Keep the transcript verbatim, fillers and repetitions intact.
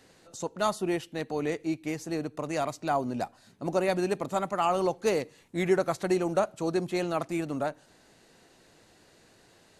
സ്വപ്ന സുരേഷിനെ പോലെ ഈ കേസിലെ ഒരു പ്രതി അറസ്റ്റിലാവുന്നില്ല. നമുക്കറിയാം ഇതിലെ പ്രധാനപ്പെട്ട ആളുകളൊക്കെ ഇ ഡിയുടെ കസ്റ്റഡിയിലുണ്ട്, ചോദ്യം ചെയ്യൽ നടത്തിയിരുന്നുണ്ട്.